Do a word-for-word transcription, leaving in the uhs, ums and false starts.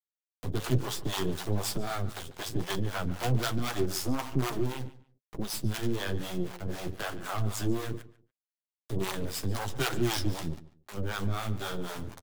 depuis postérieur, comme ça, c'est devenu un bon gardien des employés, continuer à les, à les faire grandir. Et c'est on se peut réjouir vraiment de,